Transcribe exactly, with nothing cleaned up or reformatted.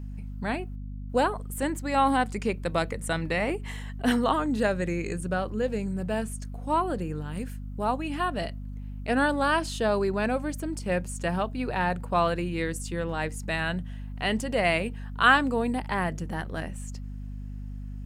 right? Well, since we all have to kick the bucket someday, longevity is about living the best quality life while we have it. In our last show, we went over some tips to help you add quality years to your lifespan, and today, I'm going to add to that list.